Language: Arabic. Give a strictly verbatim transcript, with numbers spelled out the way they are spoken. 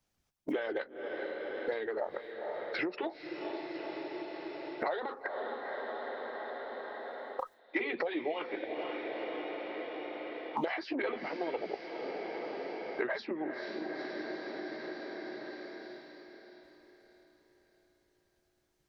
لا لا لا يا جدع، لا. انت شفته؟ عجبك؟ ايه طيب هو بحس بيقلب محمد رمضان، بحس بيقول